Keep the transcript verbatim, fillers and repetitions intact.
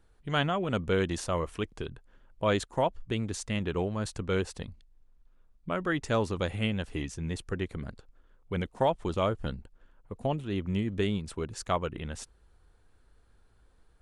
You may know when a bird is so afflicted by his crop being distended almost to bursting. Mowbray tells of a hen of his in this predicament. When the crop was opened, a quantity of new beans were discovered in a